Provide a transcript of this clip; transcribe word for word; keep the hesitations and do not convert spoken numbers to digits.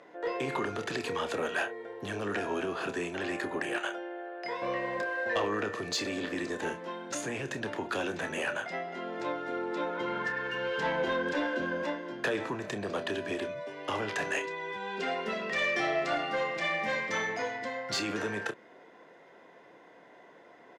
ഈ കുടുംബത്തിലേക്ക് മാത്രമല്ല, ഞങ്ങളുടെ ഓരോ ഹൃദയങ്ങളിലേക്ക് കൂടിയാണ്. അവളുടെ പുഞ്ചിരിയിൽ വിരിഞ്ഞത് സ്നേഹത്തിന്റെ പൂക്കാലം തന്നെയാണ്. കൈപുണ്യത്തിന്റെ മറ്റൊരു പേരും അവൾ തന്നെ. ജീവിതം ഇത്ര